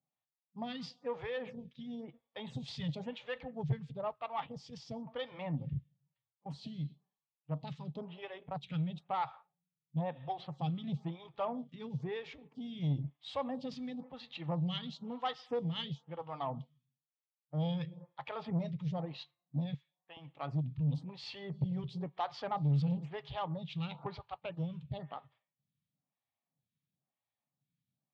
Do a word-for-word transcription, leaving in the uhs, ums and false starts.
mas eu vejo que é insuficiente. A gente vê que o governo federal está numa recessão tremenda. Ou se já está faltando dinheiro aí praticamente para, né, Bolsa Família, enfim. Então, eu vejo que somente as emendas positivas, mas não vai ser mais, vereador Arnaldo, é, aquelas emendas que o Juarez, né, tem trazido para o nosso município e outros deputados e senadores. A gente vê que realmente lá a coisa está pegando, apertada.